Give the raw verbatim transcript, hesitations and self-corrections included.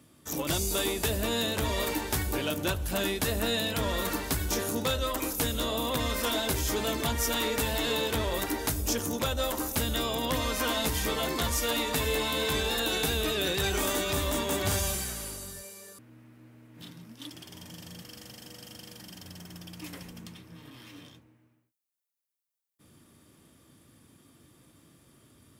خونم بیده روز دلم در قیده روز چه خوبه دخت نازک شدم من سیده روز چه خوبه دخت نازک شدم من سیده روز